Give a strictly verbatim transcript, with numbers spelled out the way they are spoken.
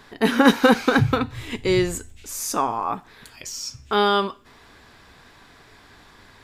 is Saw. Nice. Um,